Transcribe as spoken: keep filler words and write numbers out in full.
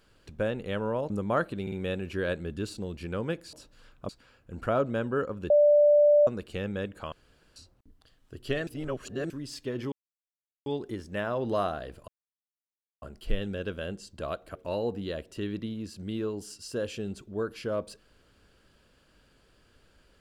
Ben Amaral, I'm the marketing manager at Medicinal Genomics and proud member of the on the CanMed conference. The CanMed schedule is now live on can med events dot com. All the activities, meals, sessions, workshops,